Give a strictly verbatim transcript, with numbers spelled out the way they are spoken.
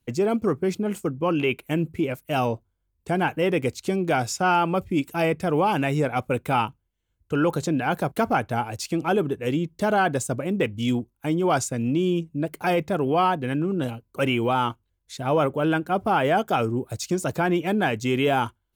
Nigerian Professional Football League N P F L tana ɗaya daga cikin gasa mafi ƙayatarwa a nahiyar Afirka. Tun lokacin da aka kafa ta a cikin alif da ɗari tara da saba'in da biyu, an yi wasanni na ƙayatarwa da na nuna ƙwarewa. Sha'awar ƙwallon ƙafa ya ƙaru a cikin tsakanin 'yan Najeriya,